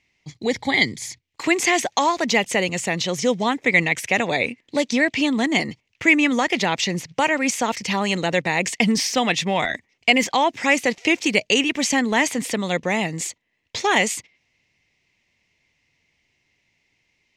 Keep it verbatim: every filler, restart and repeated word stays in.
with Quince. Quince has all the jet-setting essentials you'll want for your next getaway, like European linen, premium luggage options, buttery soft Italian leather bags, and so much more. And is all priced at fifty to eighty percent less than similar brands. Plus,